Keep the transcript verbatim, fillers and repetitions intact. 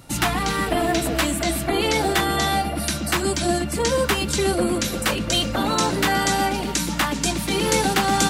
Is this real life? Too good to be true. Take me all night. I can feel the